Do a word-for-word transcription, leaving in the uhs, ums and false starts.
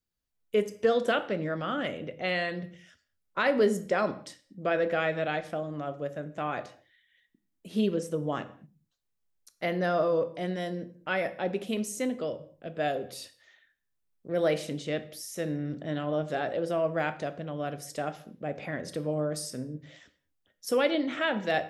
it's built up in your mind. And I was dumped by the guy that I fell in love with and thought he was the one. And though, and then I, I became cynical about relationships and, and all of that. It was all wrapped up in a lot of stuff, my parents' divorce. And so I didn't have that